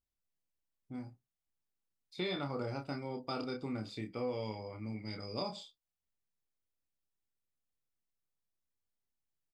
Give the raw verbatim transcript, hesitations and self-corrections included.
Eh, Sí, en las orejas tengo un par de tunelcitos número dos.